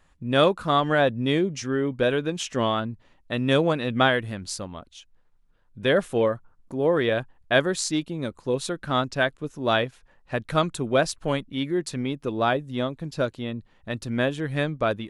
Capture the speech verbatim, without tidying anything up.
No comrade knew Drew better than Strawn, and no one admired him so much. Therefore, Gloria, ever seeking a closer contact with life, had come to West Point eager to meet the lithe young Kentuckian and to measure him by the